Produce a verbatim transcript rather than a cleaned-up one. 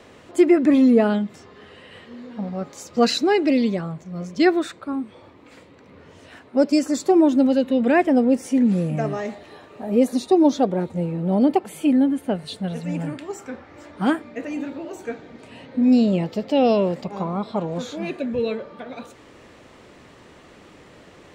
Тебе бриллиант. Вот, сплошной бриллиант. У нас девушка. Вот если что, можно вот эту убрать, она будет сильнее. Давай. Если что, можешь обратно ее. Но она так сильно достаточно размерена. Это не дробовозка? А? Это не дробовозка? Нет, это такая а, хорошая. Какое это было?